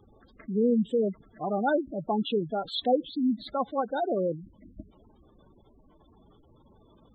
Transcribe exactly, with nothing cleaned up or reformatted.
room for, I don't know, a bunch of uh, scopes and stuff like that, or